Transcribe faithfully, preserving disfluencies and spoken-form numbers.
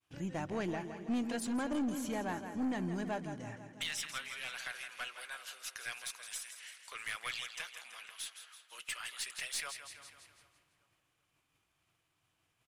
Rida abuela mientras su madre iniciaba una nueva vida. Ella se fue a vivir a la Jardín Balbuena, nosotros quedamos con, este, con mi abuelita como a los ocho años, siete años.